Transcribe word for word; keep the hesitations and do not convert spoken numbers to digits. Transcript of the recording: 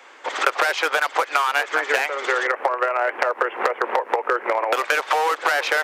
The pressure that I'm putting on it. three zero seven zero, uniform Van Nuys, tower press report, Bulkers, going away. A little bit of forward pressure.